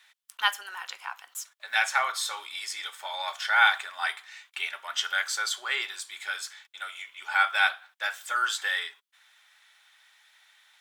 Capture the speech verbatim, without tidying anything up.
That's when the magic happens. And that's how it's so easy to fall off track and, like, gain a bunch of excess weight, is because, you know, you, you have that, that Thursday